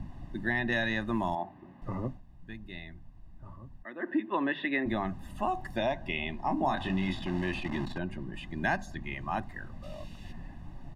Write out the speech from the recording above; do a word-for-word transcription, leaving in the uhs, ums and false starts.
the granddaddy of them all. Uh-huh. Big game. Uh-huh. Are there people in Michigan going, fuck that game? I'm watching Eastern Michigan, Central Michigan. That's the game I care about.